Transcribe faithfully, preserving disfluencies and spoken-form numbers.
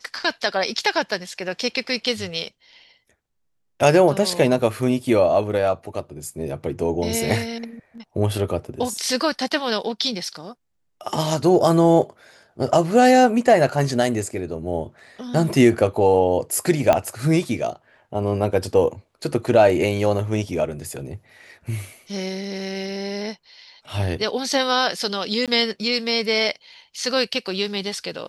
かかったから行きたかったんですけど、結局行けずに。あ、でも確かになんかそ雰囲気は油屋っぽかったですね。やっぱり道後う。温泉。えー、面白かったでお、す。すごい建物大きいんですか？ああ、どう、あの、油屋みたいな感じじゃないんですけれども、うん。なんていうかこう、作りが、つく雰囲気が、あの、なんかちょっと、ちょっと暗い遠洋な雰囲気があるんですよね。へえ。はい。で、温泉は、その、有名、有名で、すごい結構有名ですけど、